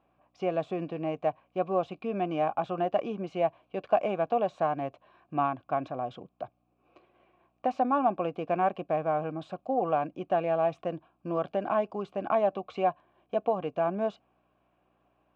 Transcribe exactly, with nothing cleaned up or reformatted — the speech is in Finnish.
Siellä syntyneitä ja vuosikymmeniä asuneita ihmisiä, jotka eivät ole saaneet maan kansalaisuutta. Tässä maailmanpolitiikan arkipäiväohjelmassa kuullaan italialaisten nuorten aikuisten ajatuksia ja pohditaan myös